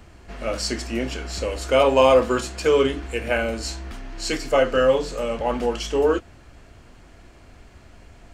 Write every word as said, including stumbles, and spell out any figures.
uh, sixty inches. So it's got a lot of versatility. It has sixty-five barrels of onboard storage.